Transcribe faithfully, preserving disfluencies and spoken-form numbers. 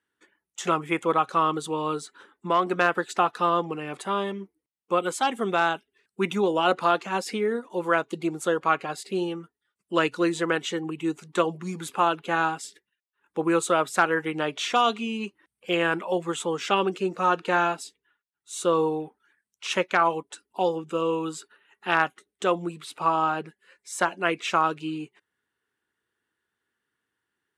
Toonami Faithful dot com, as well as Manga Mavericks dot com when I have time. But aside from that, we do a lot of podcasts here over at the Demon Slayer podcast team. Like Laser mentioned, we do the Dumb Weebs podcast, but we also have Saturday Night Shoggy and Oversoul Shaman King podcast. So check out all of those at Dumb Weebs Pod, Sat Night Shoggy,